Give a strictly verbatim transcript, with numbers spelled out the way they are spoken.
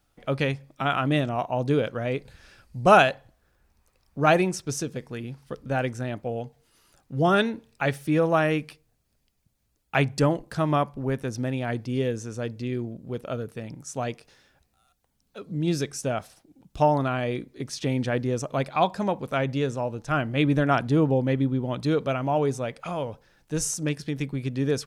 okay, I, I'm in, I'll, I'll do it, right? But writing specifically for that example, one, I feel like I don't come up with as many ideas as I do with other things, like music stuff. Paul and I exchange ideas. Like I'll come up with ideas all the time. Maybe they're not doable. Maybe we won't do it, but I'm always like, oh, this makes me think we could do this.